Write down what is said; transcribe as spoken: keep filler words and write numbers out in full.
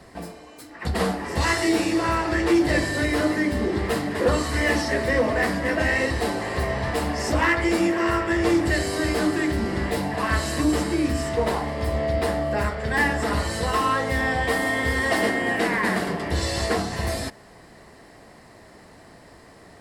Svátý máme dítě do tyku, rozkvěš se ty ho nechte bejt. Svátý máme dítě do tyku, máš tu stísko, tak nezacláně.